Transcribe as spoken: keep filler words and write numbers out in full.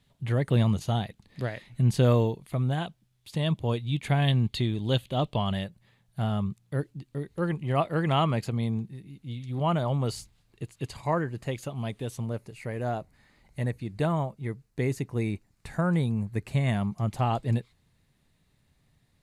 directly on the side. Right. And so from that standpoint, you trying to lift up on it, um, er, er, ergon- your ergonomics, I mean, you, you want to almost, it's it's harder to take something like this and lift it straight up. And if you don't, you're basically turning the cam on top, and it